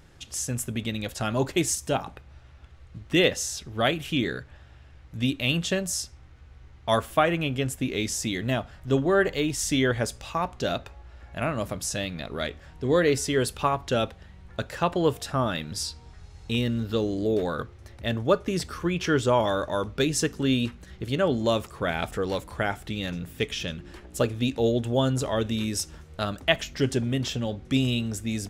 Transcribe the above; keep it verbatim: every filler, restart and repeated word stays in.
since the beginning of time. Okay, stop. This right here, the ancients are fighting against the Aesir. Now, the word Aesir has popped up, and I don't know if I'm saying that right. The word Aesir has popped up a couple of times in the lore. And what these creatures are, are basically, if you know Lovecraft or Lovecraftian fiction, it's like the old ones are these um, extra-dimensional beings, these